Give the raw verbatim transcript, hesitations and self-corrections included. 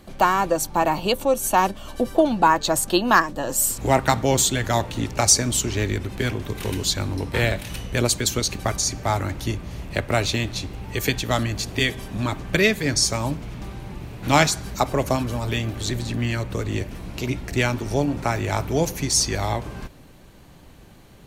adaptadas para reforçar o combate às queimadas. O arcabouço legal que está sendo sugerido pelo doutor Luciano Lubert, pelas pessoas que participaram aqui, é para a gente efetivamente ter uma prevenção. Nós aprovamos uma lei, inclusive de minha autoria, criando voluntariado oficial